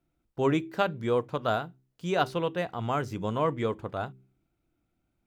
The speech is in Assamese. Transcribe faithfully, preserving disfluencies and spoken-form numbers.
পৰীক্ষাত ব্যৰ্থতা কি আচলতে আমাৰ জীৱনৰ ব্যৰ্থতা?